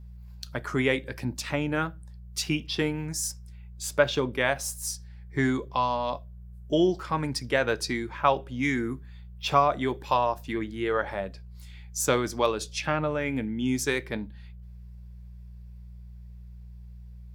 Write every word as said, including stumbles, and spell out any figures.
I create a container, teachings, special guests who are all coming together to help you chart your path your year ahead. So as well as channeling and music and